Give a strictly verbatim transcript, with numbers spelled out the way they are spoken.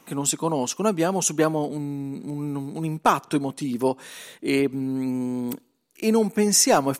che non si conoscono, abbiamo, subiamo un, un, un impatto emotivo e, e non pensiamo